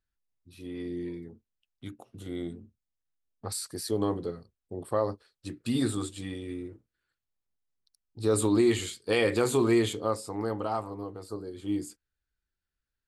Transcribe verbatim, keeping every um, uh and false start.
de, de, de- nossa, esqueci o nome da, como que fala? De pisos, de, de azulejos. É, de azulejo. Nossa, não lembrava o nome, azulejo, isso.